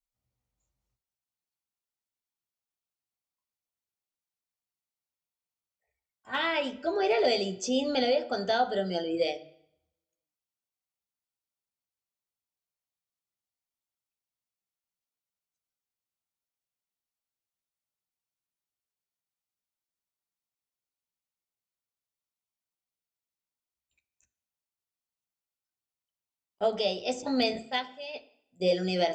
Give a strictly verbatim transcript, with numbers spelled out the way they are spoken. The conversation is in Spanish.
Ay, ¿cómo era lo del I Ching? Me lo habías contado, pero me olvidé. Ok, es un mensaje del universo.